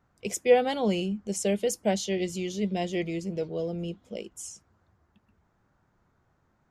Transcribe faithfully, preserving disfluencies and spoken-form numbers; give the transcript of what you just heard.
Experimentally, the surface pressure is usually measured using the Wilhelmy plates.